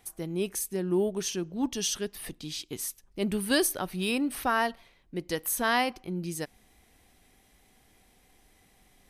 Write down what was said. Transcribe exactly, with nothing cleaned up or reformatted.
der nächste logische, gute Schritt für dich ist. Denn du wirst auf jeden Fall mit der Zeit in dieser